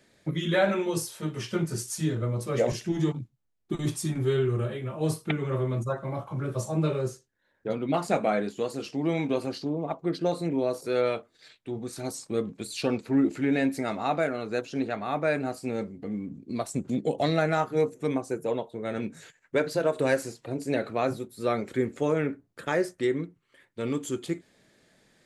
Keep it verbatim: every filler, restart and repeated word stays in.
wie lernen muss für ein bestimmtes Ziel, wenn man zum Beispiel Ja, Studium durchziehen will oder irgendeine Ausbildung oder wenn man sagt, man macht komplett was anderes. ja, und du machst ja beides. Du hast das Studium, du hast das Studium abgeschlossen, du hast, äh, du bist, hast, äh, bist schon Free- Freelancing am Arbeiten oder selbstständig am Arbeiten, hast eine, ähm, machst eine Online-Nachhilfe, machst jetzt auch noch sogar eine Website auf. Du heißt, das kannst du ja quasi sozusagen für den vollen Kreis geben. Dann nutzt du TikTok